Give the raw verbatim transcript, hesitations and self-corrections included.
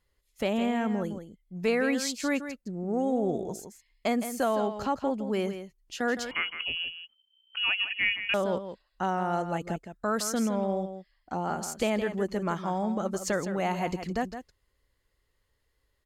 family, very strict rules. And so coupled with church, so uh, like a personal uh, standard within my home of a certain way I had to conduct